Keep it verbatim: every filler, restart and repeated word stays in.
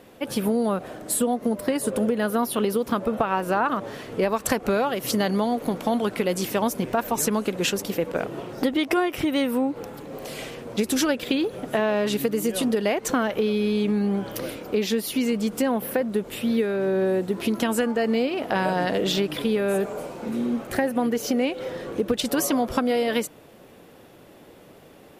Ils vont se rencontrer, se tomber les uns sur les autres un peu par hasard et avoir très peur et finalement comprendre que la différence n'est pas forcément quelque chose qui fait peur. Depuis quand écrivez-vous ? J'ai toujours écrit, euh, j'ai fait des études de lettres et, et je suis éditée en fait depuis, euh, depuis une quinzaine d'années. Euh, j'ai écrit euh, treize bandes dessinées. Les Pochitos, c'est mon premier récit.